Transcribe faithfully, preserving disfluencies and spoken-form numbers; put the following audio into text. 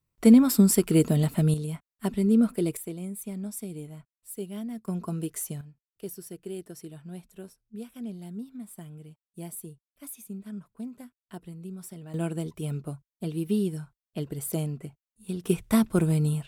Tenemos un secreto en la familia. Aprendimos que la excelencia no se hereda, se gana con convicción, que sus secretos y los nuestros viajan en la misma sangre, y así, casi sin darnos cuenta, aprendimos el valor del tiempo, el vivido, el presente y el que está por venir.